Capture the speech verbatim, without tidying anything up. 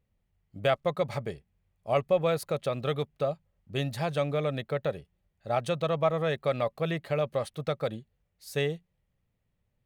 ବ୍ୟାପକ ଭାବେ, ଅଳ୍ପ ବୟସ୍କ ଚନ୍ଦ୍ରଗୁପ୍ତ ବିଞ୍ଝା ଜଙ୍ଗଲ ନିକଟରେ ରାଜଦରବାରର ଏକ ନକଲି ଖେଳ ପ୍ରସ୍ତୁତ କରି ସେ ।